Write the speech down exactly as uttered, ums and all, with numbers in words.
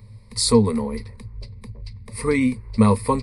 solenoid. three. Malfunction